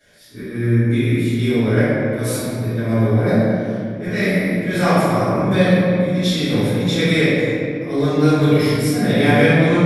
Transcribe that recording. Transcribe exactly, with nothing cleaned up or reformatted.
e, bir fiil olarak, pasif eleman olarak ve de gözaltına aldım ve ilginç şey oldu. İçeriye alındığımı düşünsene. Yani ben bunu